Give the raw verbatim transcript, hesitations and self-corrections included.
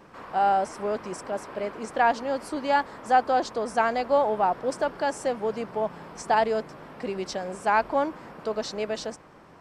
својот исказ пред истражниот судија, затоа што за него оваа постапка се води по стариот кривичен закон, тогаш не беше